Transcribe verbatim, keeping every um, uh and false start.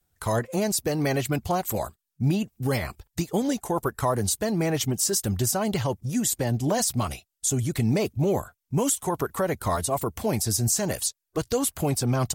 card and spend management platform. Meet Ramp, the only corporate card and spend management system designed to help you spend less money so you can make more. Most corporate credit cards offer points as incentives, but those points amount